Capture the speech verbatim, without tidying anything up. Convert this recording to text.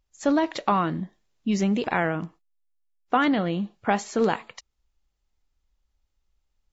Select On using the arrow. Finally, press Select.